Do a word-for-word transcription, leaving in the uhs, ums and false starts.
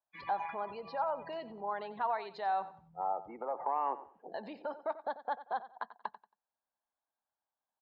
of Columbia. Joe, good morning. How are you, Joe? Uh, vive la France. Uh, vive la France.